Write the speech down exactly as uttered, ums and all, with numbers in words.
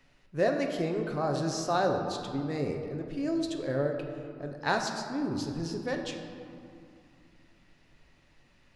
Then the king causes silence to be made and appeals to Eric and asks news of his adventure.